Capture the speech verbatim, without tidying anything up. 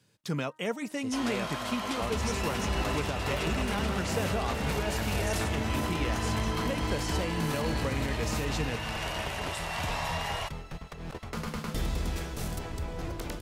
To mail everything you need to keep your business running with up to eighty-nine percent off U S P S and U P S. Make the same no-brainer decision at